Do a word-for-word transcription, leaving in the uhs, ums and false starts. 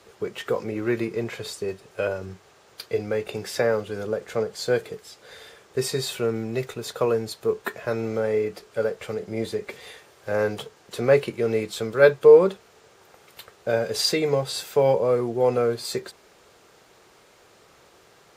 which got me really interested um, in making sounds with electronic circuits. This is from Nicholas Collins' book Handmade Electronic Music, and to make it you'll need some breadboard, uh, a C M O S four oh one oh six